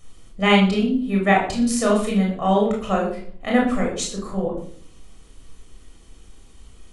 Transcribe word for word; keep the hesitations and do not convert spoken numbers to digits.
Landing, he wrapped himself in an old cloak and approached the court.